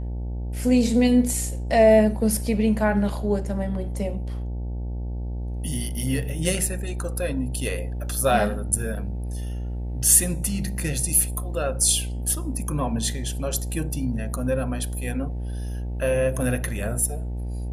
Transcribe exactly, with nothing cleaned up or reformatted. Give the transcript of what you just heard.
felizmente uh, consegui brincar na rua também muito tempo. E, e, e é essa ideia que eu tenho, que é, apesar é. De, de sentir que as dificuldades, somente económicas que, nós, que eu tinha quando era mais pequeno, uh, quando era criança,